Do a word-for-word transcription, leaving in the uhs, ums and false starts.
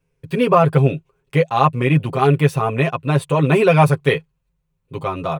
کتنی بار کہوں کہ آپ میری دکان کے سامنے اپنا اسٹال نہیں لگا سکتے؟ (دکاندار)